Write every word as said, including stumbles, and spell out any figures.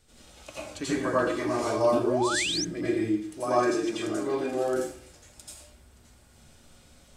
Take it apart to get my log rules, maybe flies that get you in my welding board.